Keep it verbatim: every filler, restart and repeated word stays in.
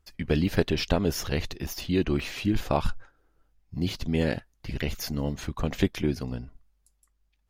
Das überlieferte Stammesrecht ist hierdurch vielfach nicht mehr die Rechtsnorm für Konfliktlösungen.